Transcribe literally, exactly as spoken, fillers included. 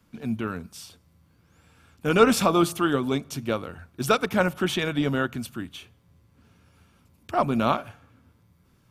endurance. Now notice how those three are linked together. Is that the kind of Christianity Americans preach? Probably not.